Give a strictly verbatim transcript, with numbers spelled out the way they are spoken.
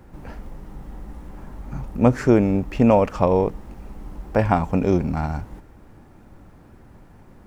เมื่อคืนพี่โน้ตเขาไปหาคนอื่นมา